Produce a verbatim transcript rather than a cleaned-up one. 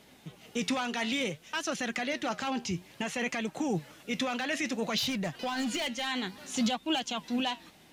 ituangalie hasa serikali yetu ya county na serikali kuu ituangalie, sisi tuko kwa shida. Kuanzia jana sijakula chakula.